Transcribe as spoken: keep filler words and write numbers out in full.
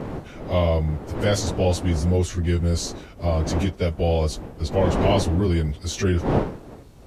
Um, the fastest ball speed is the most forgiveness uh, to get that ball as, as far as possible, really, and as straight as